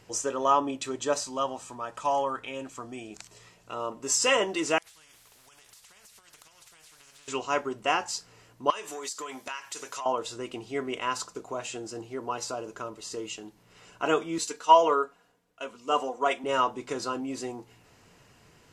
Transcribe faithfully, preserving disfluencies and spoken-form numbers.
that allow me to adjust the level for my caller and for me. Um, the send is actually, when it's transferred, the call is transferred to the digital hybrid, that's my voice going back to the caller so they can hear me ask the questions and hear my side of the conversation. I don't use the caller level right now because I'm using